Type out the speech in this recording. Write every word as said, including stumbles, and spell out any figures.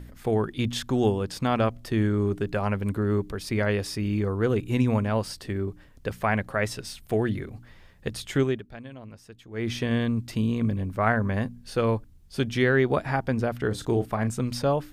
for each school. It's not up to the Donovan Group or C I S E or really anyone else to define a crisis for you. It's truly dependent on the situation, team, and environment. So, so Jerry, what happens after a school finds themselves